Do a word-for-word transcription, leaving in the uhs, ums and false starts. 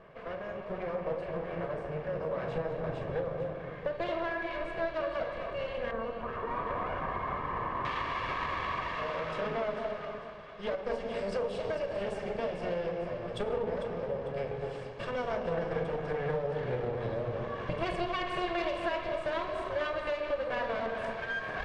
많은 공연 멋진 곡들이 나갔으니까 너무 아쉬워하지 마시고요. But they weren't scheduled today now. 저희가 이 앞까지 계속 신나게 달렸으니까 이제 조금 좀 편안한 노래들을 좀 들려드리려고 해요. Because we had so many exciting songs, now we're going for the ballads.